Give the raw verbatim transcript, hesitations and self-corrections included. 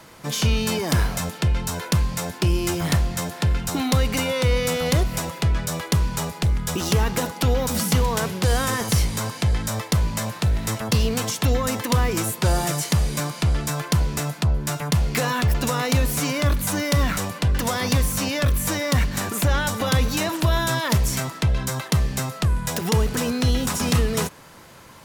Chi и мой грех, я готов все отдать и мечтой твоей стать. Как твое сердце, твое сердце завоевать, твой пленительный